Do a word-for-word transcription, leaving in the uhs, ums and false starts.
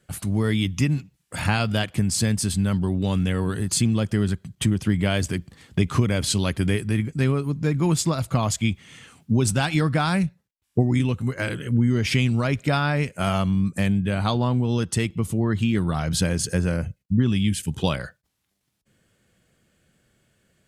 where you didn't have that consensus number one. There were, it seemed like there was a, two or three guys that they could have selected. They they they they go with Slafkovsky. Was that your guy, or were you looking at, were you a Shane Wright guy? Um, and uh, how long will it take before he arrives as as a really useful player?